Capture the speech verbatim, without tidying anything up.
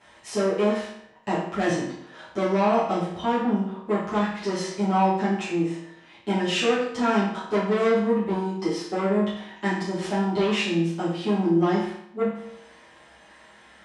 So if, at present, the law of pardon were practiced in all countries, in a short time the world would be disordered and the foundations of human life would